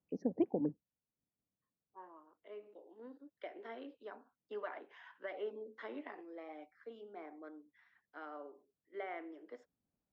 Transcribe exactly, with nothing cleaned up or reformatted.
cái sở thích của mình. Ờ, em cũng cảm thấy giống như vậy và em thấy rằng là khi mà mình, ờ, làm những cái s